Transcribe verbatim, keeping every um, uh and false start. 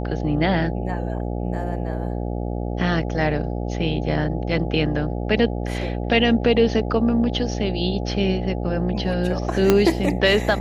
Pues ni nada. Nada, nada, nada. Ah, claro, sí, ya, ya entiendo. Pero, Sí, pero en Perú se come mucho ceviche, se come mucho mucho. sushi, entonces